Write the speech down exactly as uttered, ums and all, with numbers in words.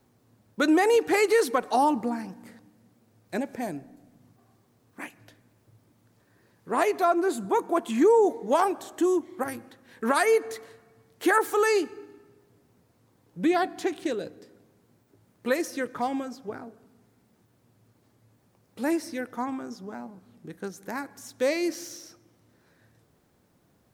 with many pages, but all blank, and a pen. Write. Write on this book what you want to write. Write carefully. Be articulate. Place your commas well. Place your commas well, because that space